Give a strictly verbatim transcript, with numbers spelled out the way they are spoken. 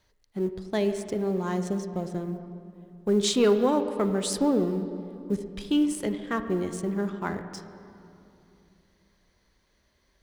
and placed in Eliza's bosom. When she awoke from her swoon, with peace and happiness in her heart.